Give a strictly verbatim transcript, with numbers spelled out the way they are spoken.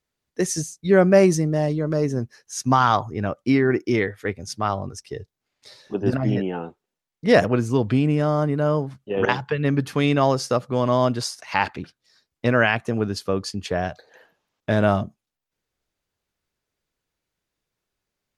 This is, you're amazing, man. You're amazing. Smile, you know, ear to ear, freaking smile on this kid. With his beanie hit, on. Yeah, with his little beanie on, you know, yeah, rapping yeah. in between all this stuff going on, just happy, interacting with his folks in chat. And um,